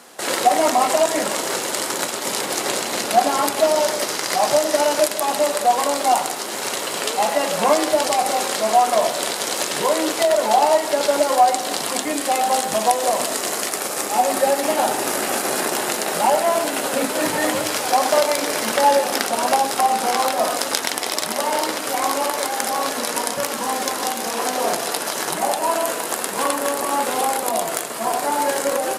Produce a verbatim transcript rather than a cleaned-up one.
त्यांना मातातील त्यांना आमचं आपण घरातच पासत जगवला आता गोंयच्या पासत जगवलो गोंयचेर वायट जाताले वायट चुकीन काडपाक जगवलो आनी जेन्ना लायन डिस्ट्रिक्ट कंपनी इटाली सामान पास जगवलो दिवाळी सामान पास जगवलो